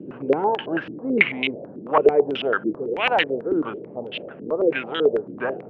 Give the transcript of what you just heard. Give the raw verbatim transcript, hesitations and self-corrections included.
not receiving what I deserve, because what I deserve is punishment. What I deserve is death.